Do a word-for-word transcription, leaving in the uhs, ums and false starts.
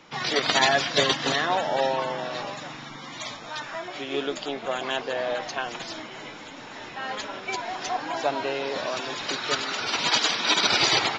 Do you have it now, or are you looking for another chance? Sunday or next weekend?